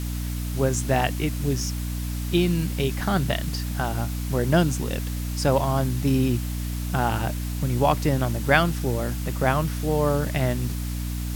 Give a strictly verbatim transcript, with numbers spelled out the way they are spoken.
was that it was in a convent uh, where nuns lived. So on the uh, when you walked in on the ground floor, the ground floor and